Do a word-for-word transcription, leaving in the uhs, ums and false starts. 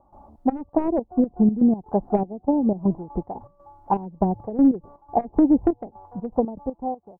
नमस्कार, असली हिंदी में आपका स्वागत है। मैं हूँ ज्योतिका। आज बात करेंगे ऐसे विषय पर जो समर्पित है